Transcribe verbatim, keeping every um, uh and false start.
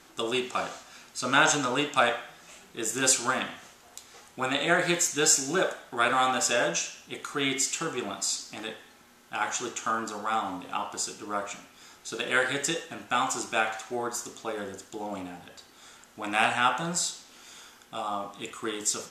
the lead pipe. So imagine the lead pipe is this ring. When the air hits this lip right around this edge, it creates turbulence and it actually turns around the opposite direction. So the air hits it and bounces back towards the player that's blowing at it. When that happens, uh, it creates a,